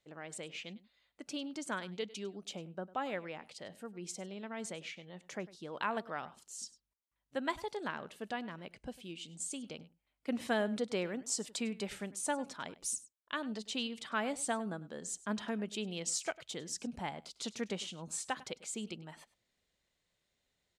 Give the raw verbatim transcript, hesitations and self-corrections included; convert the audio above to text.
Cellularization, the team designed a dual-chamber bioreactor for recellularization of tracheal allografts. The method allowed for dynamic perfusion seeding, confirmed adherence of two different cell types, and achieved higher cell numbers and homogeneous structures compared to traditional static seeding methods.